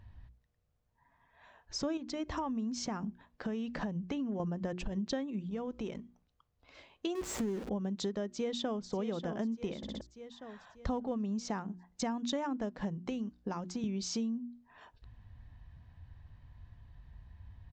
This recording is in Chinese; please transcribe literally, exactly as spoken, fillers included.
所以这套冥想可以肯定我们的纯真与优点，因此我们值得接受所有的恩典。透过冥想，将这样的肯定牢记于心，